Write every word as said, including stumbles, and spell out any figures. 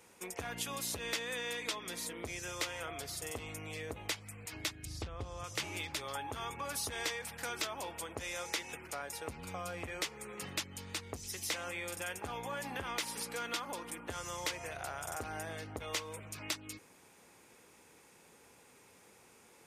that you'll say you're missing me the way I'm missing you. So I'll keep your number safe, cause I hope one day I'll get the pride to call you, to tell you that no one else is gonna hold you down the way that I do.